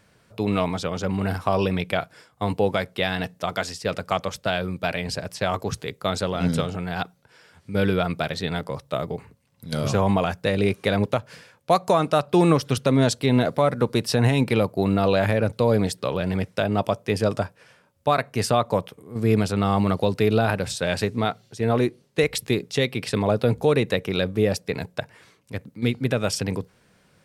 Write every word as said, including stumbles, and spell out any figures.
tunnelma, se on semmoinen halli, mikä ampuu kaikki äänet takaisin sieltä katosta ja ympäriinsä, että se akustiikka on sellainen, mm. että se on sellainen mölyämpäri siinä kohtaa, kun Joo. se homma lähtee liikkeelle, mutta pakko antaa tunnustusta myöskin Pardubitsen henkilökunnalle ja heidän toimistolle, nimittäin napattiin sieltä parkkisakot viimeisenä aamuna, kun oltiin lähdössä ja sitten mä, siinä oli teksti tsekiksi ja mä laitoin Koditekille viestin, että, että mit, mitä tässä niinku